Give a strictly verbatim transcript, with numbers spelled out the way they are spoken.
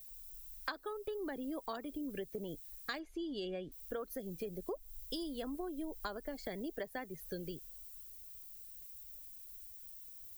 Accounting మరియు auditing వృత్తిని ICAI ప్రోత్సహించేందుకు ఈ ఎంఓయు అవకాశాన్ని ప్రసాదిస్తుంది.